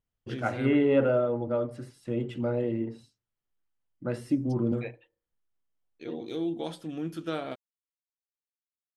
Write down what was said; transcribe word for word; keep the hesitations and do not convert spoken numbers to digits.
de Pois é, carreira, um lugar onde você se sente mais, mais seguro, né? eu, eu gosto muito da,